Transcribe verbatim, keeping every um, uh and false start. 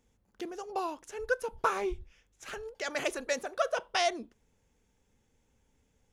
แกไม่ต้องบอกฉันก็จะไปฉันแกไม่ให้ฉันเป็นฉันก็จะเป็น